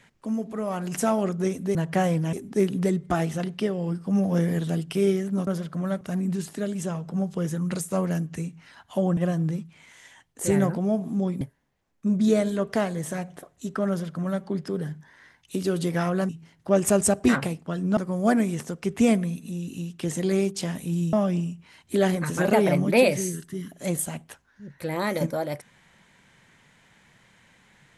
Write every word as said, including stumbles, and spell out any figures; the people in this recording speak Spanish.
como probar el sabor de, de la cadena de- del país al que voy, como de verdad el que es, no ser como la tan industrializado como puede ser un restaurante o un grande, sino Claro. como muy bien local, exacto, y conocer como la cultura. Y yo llegaba hablando, ¿cuál salsa pica y cuál no? Como, bueno, ¿y esto qué tiene? ¿Y, y qué se le echa? Y, no, y, y la gente se Aparte reía mucho y se aprendés. divertía. Exacto. Claro, toda la